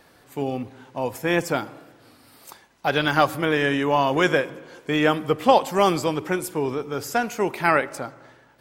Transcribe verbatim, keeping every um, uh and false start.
form of theatre. I don't know how familiar you are with it. The, um, the plot runs on the principle that the central character